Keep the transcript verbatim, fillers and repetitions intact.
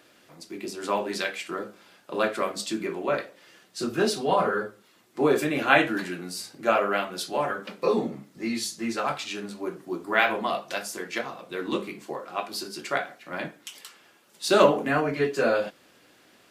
It's because there's all these extra electrons to give away. So this water, boy, if any hydrogens got around this water, boom, these, these oxygens would, would grab them up. That's their job. They're looking for it. Opposites attract, right? So now we get... Uh,